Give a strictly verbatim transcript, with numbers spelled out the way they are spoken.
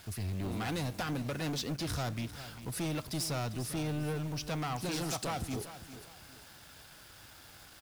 وفيه اليوم معناها تعمل برنامج انتخابي وفيه الاقتصاد وفيه المجتمع وفيه الثقافي